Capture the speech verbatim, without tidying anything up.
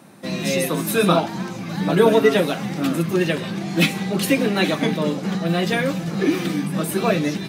シストのツーマン両方出ちゃうから、ずっと出ちゃうからもう来てくんなきゃ本当俺泣いちゃうよ。すごいね、